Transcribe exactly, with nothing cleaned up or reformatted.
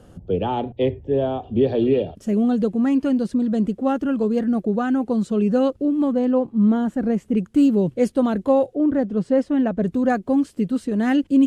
superar esta vieja idea. Según el documento, en dos mil veinticuatro el gobierno cubano consolidó un modelo más restrictivo. Esto marcó un retroceso en la apertura constitucional